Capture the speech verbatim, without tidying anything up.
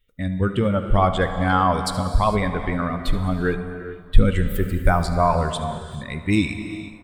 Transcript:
And we're doing a project now that's going to probably end up being around two hundred thousand dollars, two hundred fifty thousand dollars in A V.